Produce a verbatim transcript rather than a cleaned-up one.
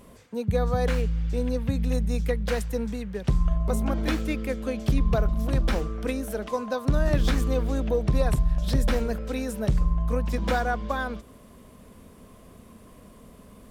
Не говори и не выгляди, как Джастин Бибер. Посмотрите, какой киборг выпал. Призрак, он давно из жизни выбыл без жизненных признаков. Крутит барабан.